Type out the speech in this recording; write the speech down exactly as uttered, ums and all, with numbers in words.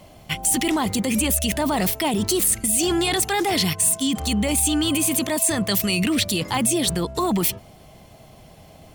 В супермаркетах детских товаров Кари Кидс зимняя распродажа. Скидки до семьдесят процентов на игрушки, одежду, обувь.